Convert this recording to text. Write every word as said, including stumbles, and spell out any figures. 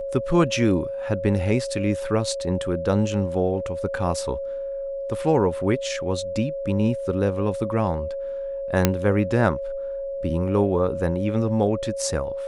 The poor Jew had been hastily thrust into a dungeon vault of the castle, the floor of which was deep beneath the level of the ground, and very damp, being lower than even the moat itself.